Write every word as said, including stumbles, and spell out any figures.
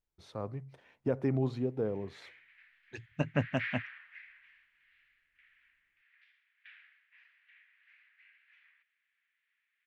sabe? E a teimosia delas.